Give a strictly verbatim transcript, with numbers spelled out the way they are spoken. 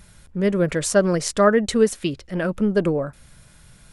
Midwinter suddenly started to his feet and opened the door.